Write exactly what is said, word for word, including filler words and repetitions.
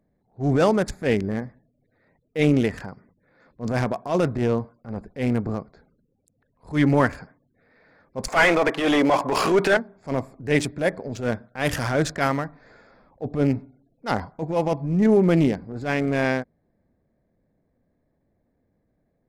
hoewel met velen, één lichaam. Want wij hebben alle deel aan het ene brood. Goedemorgen. Wat fijn dat ik jullie mag begroeten vanaf deze plek, onze eigen huiskamer, op een, nou, ook wel wat nieuwe manier. We zijn uh,